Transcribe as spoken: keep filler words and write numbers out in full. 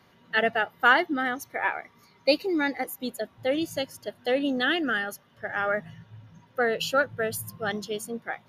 at about five miles per hour. They can run at speeds of thirty-six to thirty-nine miles per hour for short bursts when chasing prey.